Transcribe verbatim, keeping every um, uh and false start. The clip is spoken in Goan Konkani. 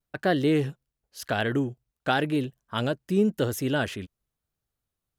ताका लेह, स्कार्दू, कारगिल हांगा तीन तहसिलां आशिल्लीं.